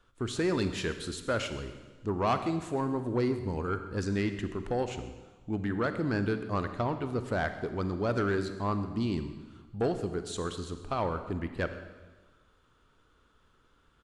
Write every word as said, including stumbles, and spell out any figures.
For sailing ships especially, the rocking form of wave motor as an aid to propulsion will be recommended on account of the fact that when the weather is on the beam, both of its sources of power can be kept